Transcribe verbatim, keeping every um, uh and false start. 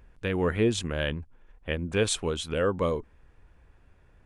They were his men, and this was their boat.